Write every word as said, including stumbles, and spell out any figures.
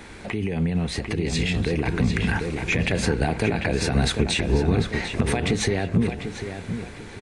Aprilie o mie nouă sute treizeci și doi la Câmpina. Și această dată la care s-a născut și Google mă face să-i admir.